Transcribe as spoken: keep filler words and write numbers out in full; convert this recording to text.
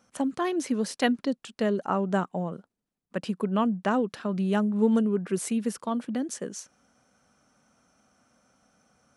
Sometimes he was tempted to tell Auda all, but he could not doubt how the young woman would receive his confidences.